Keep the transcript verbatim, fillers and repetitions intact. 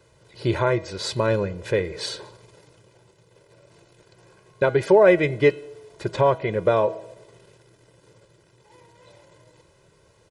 he hides a smiling face. Now, before I even get to talking about